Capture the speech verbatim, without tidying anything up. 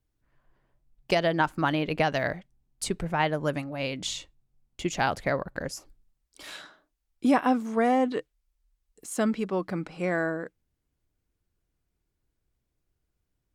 get enough money together to provide a living wage to childcare workers. Yeah, I've read some people compare